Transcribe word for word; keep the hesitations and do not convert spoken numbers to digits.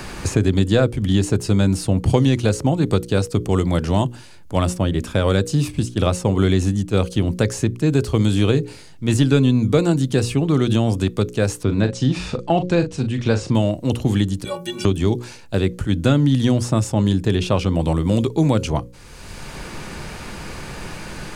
C D Media a publié cette semaine son premier classement des podcasts pour le mois de juin. Pour l'instant, il est très relatif puisqu'il rassemble les éditeurs qui ont accepté d'être mesurés, mais il donne une bonne indication de l'audience des podcasts natifs. En tête du classement, on trouve l'éditeur Binge Audio avec plus d'un million cinq cent mille téléchargements dans le monde au mois de juin.